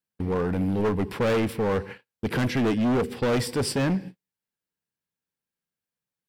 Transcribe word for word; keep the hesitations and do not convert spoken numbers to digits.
word. And Lord, we pray for the country that you have placed us in.